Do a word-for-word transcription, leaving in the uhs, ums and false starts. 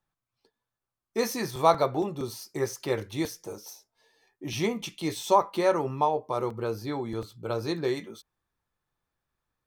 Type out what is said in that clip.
Esses vagabundos esquerdistas, gente que só quer o mal para o Brasil e os brasileiros